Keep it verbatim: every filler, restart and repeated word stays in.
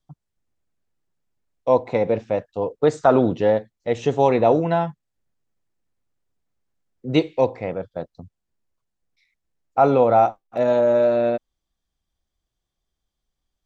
Ok, perfetto. Questa luce esce fuori da una... Di... Ok, perfetto. Allora, eh,